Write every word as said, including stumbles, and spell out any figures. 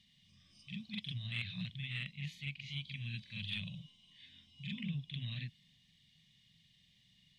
जो कुछ तुम्हारे हाथ में है इससे किसी की मदद कर जाओ। जो लोग तुम्हारे